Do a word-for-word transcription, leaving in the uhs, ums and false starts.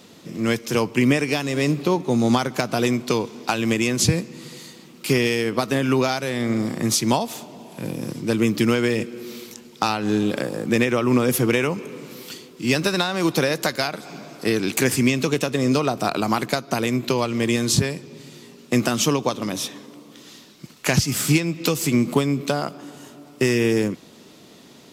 nuestro primer gran evento como marca talento almeriense, que va a tener lugar en, en Simov, eh, del veintinueve al, eh, de enero al uno de febrero. Y antes de nada me gustaría destacar el crecimiento que está teniendo la, la marca talento almeriense en tan solo cuatro meses. Casi ciento cincuenta... Eh,